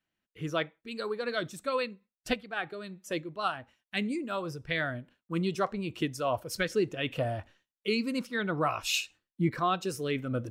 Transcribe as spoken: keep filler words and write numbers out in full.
he's like, Bingo, we got to go. Just go in, take your bag, go in, say goodbye. And you know, as a parent, when you're dropping your kids off, especially at daycare, even if you're in a rush, you can't just leave them at the